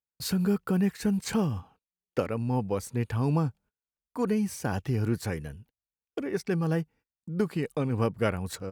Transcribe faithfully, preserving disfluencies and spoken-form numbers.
सँग कनेक्सन छ, तर म बस्ने ठाउँमा कुनै साथीहरू छैनन् र यसले मलाई दुखी अनुभव गराउँछ।